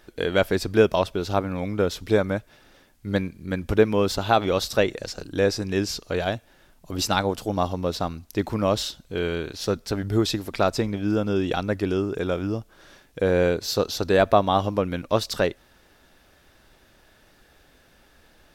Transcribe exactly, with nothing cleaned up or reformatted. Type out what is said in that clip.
i hvert fald etableret bagspiller, så har vi nogle unge, der supplerer med. Men, men på den måde, så har vi også tre, altså Lasse, Niels og jeg, og vi snakker utrolig meget håndbold sammen. Det er kun os, øh, så, så vi behøver sikkert forklare tingene videre ned i andre geled eller videre. Øh, så, så det er bare meget håndbold, men også tre.